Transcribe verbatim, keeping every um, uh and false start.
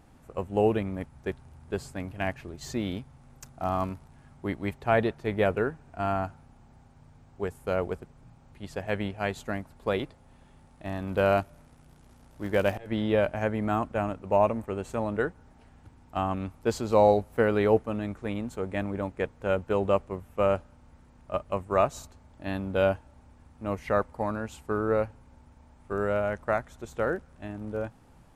of loading that, that this thing can actually see. Um, we, we've tied it together uh, with, uh, with a piece of heavy high-strength plate, and uh, we've got a heavy, uh, a heavy mount down at the bottom for the cylinder. Um, this is all fairly open and clean, so again we don't get uh, buildup of, uh, uh, of rust, and uh, no sharp corners for, uh, for uh, cracks to start. And uh,